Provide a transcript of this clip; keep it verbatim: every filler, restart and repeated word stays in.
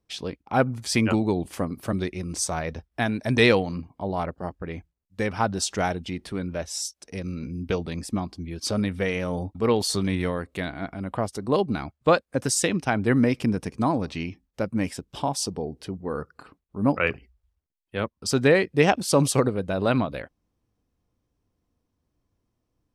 Actually, I've seen yeah. Google from from the inside, and and they own a lot of property. They've had the strategy to invest in buildings, Mountain View, Sunnyvale, but also New York and, and across the globe now. But at the same time, they're making the technology that makes it possible to work remotely. Right. Yep. So they they have some sort of a dilemma there.